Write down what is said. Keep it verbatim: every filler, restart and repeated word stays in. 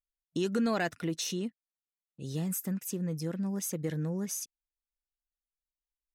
«Игнор отключи!» Я инстинктивно дернулась, обернулась.